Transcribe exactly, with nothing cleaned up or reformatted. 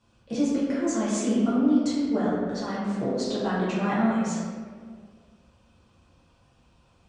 It is because I see only too well that I am forced to bandage my eyes.